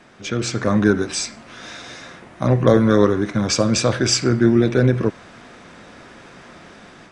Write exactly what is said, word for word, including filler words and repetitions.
ჩემს გამგებელს. ანუ კლავი მეორე იქნება სამი სახის ბიულეტენი.